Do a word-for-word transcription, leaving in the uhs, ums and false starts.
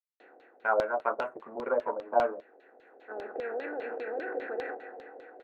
La verdad, fantástico, muy recomendable.